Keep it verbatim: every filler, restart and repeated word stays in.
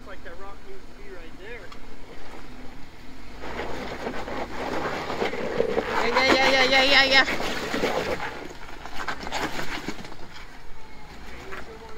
Looks like that rock needs to be right there. Yeah, yeah, yeah, yeah, yeah, yeah.